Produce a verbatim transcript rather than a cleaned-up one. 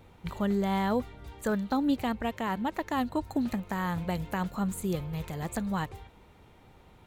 คนแล้วจนต้องมีการประกาศมาตรการควบคุมต่างๆแบ่งตามความเสี่ยงในแต่ละจังหวัด